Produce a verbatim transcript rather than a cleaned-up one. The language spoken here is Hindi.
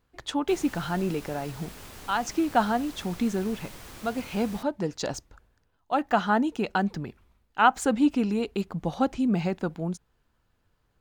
एक छोटी सी कहानी लेकर आई हूँ। आज की कहानी छोटी जरूर है मगर है बहुत दिलचस्प, और कहानी के अंत में आप सभी के लिए एक बहुत ही महत्वपूर्ण